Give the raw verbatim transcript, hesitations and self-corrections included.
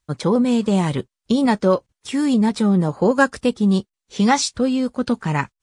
の町名である、飯名と旧飯名町の方角的に東ということから、